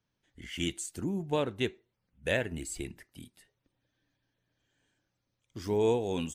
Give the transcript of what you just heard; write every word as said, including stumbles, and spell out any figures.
жетістіру бар деп бәріне сендік дейді. Жоқ,